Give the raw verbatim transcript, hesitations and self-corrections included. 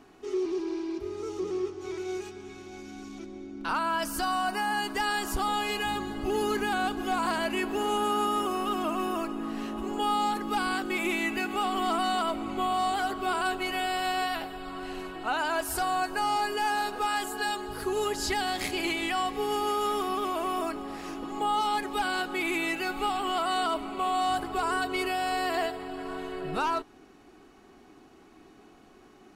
I saw the dance hoiram puram garibun mor bamin mor bamire I saw no lebaslam khusha khiyabun mor bamin mor bamire